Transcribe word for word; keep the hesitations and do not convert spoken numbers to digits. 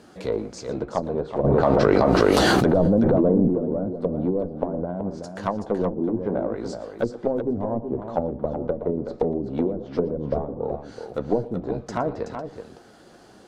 In the communist country, country, the government blamed the arrest of U S-financed counter-revolutionaries, exploiting hardship caused by the decades-old U S trade embargo that wasn't tightened.